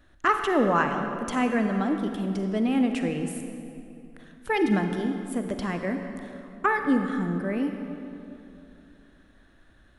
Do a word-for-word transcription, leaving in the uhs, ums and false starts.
After a while, the tiger and the monkey came to the banana trees. "Friend monkey," said the tiger, "aren't you hungry?"